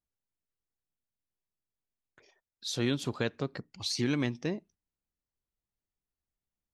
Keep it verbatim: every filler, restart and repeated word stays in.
Soy un sujeto que posiblemente